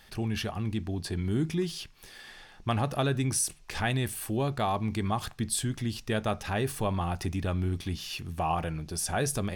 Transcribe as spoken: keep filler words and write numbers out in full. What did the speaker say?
elektronische Angebote möglich. Man hat allerdings keine Vorgaben gemacht bezüglich der Dateiformate, die da möglich waren. Und das heißt, am